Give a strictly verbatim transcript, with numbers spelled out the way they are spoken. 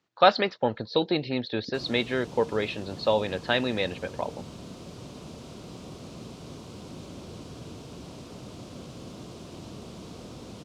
Classmates form consulting teams to assist major corporations in solving a timely management problem.